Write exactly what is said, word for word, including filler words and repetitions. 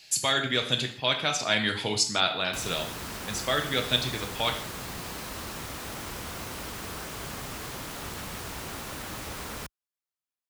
Inspired to be Authentic podcast. I am your host, Matt Lansadell. Inspired to be Authentic is a podcast.